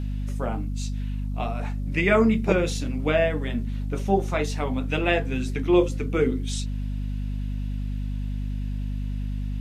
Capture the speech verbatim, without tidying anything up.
France. Uh, the only person wearing the full face helmet, the leathers, the gloves, the boots,